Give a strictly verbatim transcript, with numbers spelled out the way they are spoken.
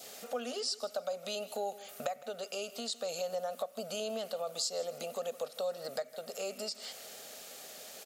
Police, kota by binko back to the eighties, pa hende nan ko epidemia, então abisele binko reportori de back to the eighties.